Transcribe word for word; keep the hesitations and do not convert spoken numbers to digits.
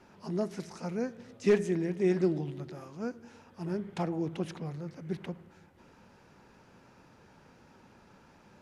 Андан сырткары жер жерлерде элдин колунда дагы, анан торговый точкаларда да бир топ